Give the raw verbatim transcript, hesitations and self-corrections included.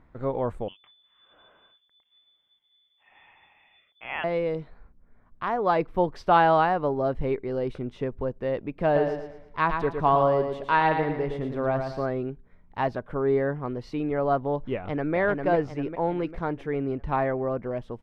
or full. I, I like folk style. I have a love-hate relationship with it because after, after college, college, I have ambitions of wrestling as a career on the senior level. Yeah. And America and Amer- is the Amer- only country in the entire world to wrestle